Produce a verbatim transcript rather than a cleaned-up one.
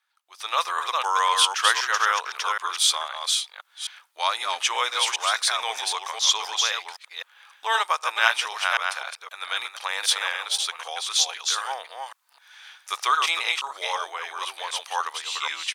with another of the Burroughs Treasure Trail interpretive signs. While you enjoy this relaxing overlook on Silver Lake, learn about the natural habitat and the many plants and animals that call this lake their home. The thirteen acre waterway was once part of a huge